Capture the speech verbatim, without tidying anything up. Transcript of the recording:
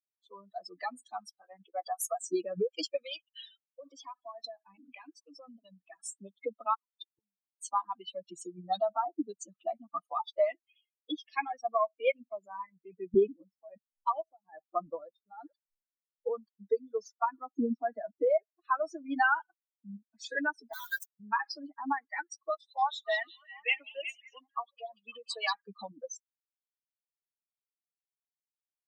und also ganz transparent über das, was Jäger wirklich bewegt. Und ich habe heute einen ganz besonderen Gast mitgebracht. Und zwar habe ich heute die Serena dabei, die wird sich gleich nochmal vorstellen. Ich kann euch aber auf jeden Fall sagen, wir bewegen uns heute außerhalb von Deutschland und bin gespannt, was sie uns heute erzählt. Hallo Serena, schön, dass du da bist. Magst du dich einmal ganz kurz vorstellen, wer du bist und auch gerne, wie du zur Jagd gekommen bist?